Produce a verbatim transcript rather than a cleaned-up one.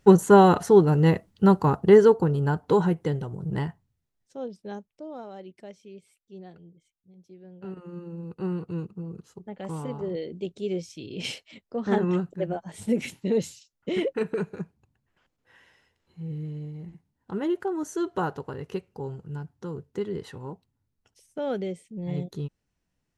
もさ、そうだね。なんか冷蔵庫に納豆入ってんだもんね。そうです。納豆はわりかし好きなんですよね、自分うーが。ん、うんうんうん、そっなんかすか。ぐできるし、ご飯うん、炊けわかる。ばすぐ済むし。へえ。アメリカもスーパーとかで結構納豆売ってるでしょそうですね。最近。